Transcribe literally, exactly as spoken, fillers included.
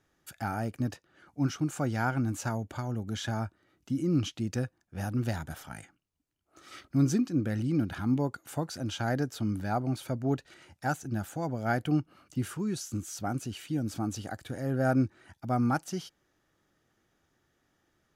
ereignet und schon vor Jahren in Sao Paulo geschah, die Innenstädte werden werbefrei. Nun sind in Berlin und Hamburg Volksentscheide zum Werbungsverbot erst in der Vorbereitung, die frühestens zwanzig vierundzwanzig aktuell werden, aber matzig